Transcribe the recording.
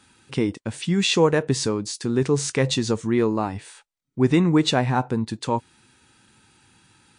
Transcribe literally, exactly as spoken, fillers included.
dedicate a few short episodes to little sketches of real life, within which I happen to talk